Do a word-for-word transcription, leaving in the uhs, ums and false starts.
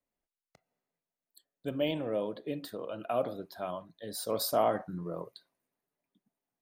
The main road into and out of the town is Rossarden Road.